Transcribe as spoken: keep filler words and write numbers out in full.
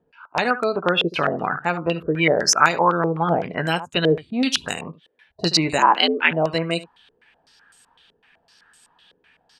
I don't go to the grocery store anymore. I haven't been for years. I order online, and that's been a huge thing to do that. And I know they make